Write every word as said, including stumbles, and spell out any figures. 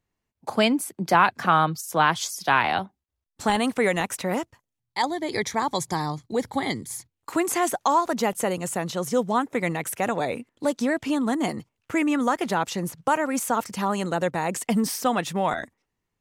Quince.com slash style. Planning for your next trip? Elevate your travel style with Quince. Quince has all the jet-setting essentials you'll want for your next getaway, like European linen, premium luggage options, buttery soft Italian leather bags, and so much more.